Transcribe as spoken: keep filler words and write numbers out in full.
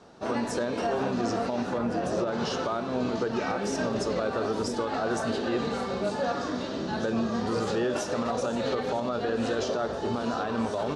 Von Zentrum, diese Form von sozusagen Spannung über die Achsen und so weiter wird es dort alles nicht geben. Wenn du so willst, kann man auch sagen, die Performer werden sehr stark immer in einem Raum